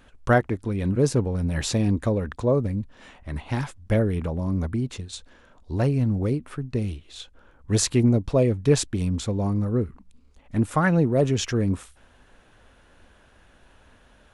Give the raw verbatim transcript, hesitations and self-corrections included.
practically invisible in their sand-colored clothing and half buried along the beaches, lay in wait for days, risking the play of disc beams along the route, and finally registering